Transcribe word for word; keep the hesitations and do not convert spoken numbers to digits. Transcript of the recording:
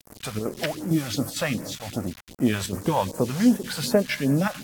to the ears of saints or to the ears of God. For the music's essentially in that